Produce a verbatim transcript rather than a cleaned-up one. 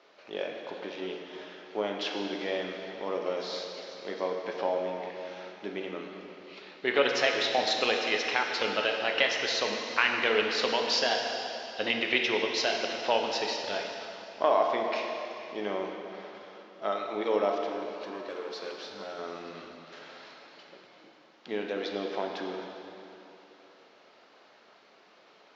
yeah, couple of years went through the game, all of us, without performing the minimum. We've got to take responsibility as captain, but I guess there's some anger and some upset, an individual upset at the performances today. Oh, I think, you know, um, we all have to, to look at ourselves. Um, you know, there is no point to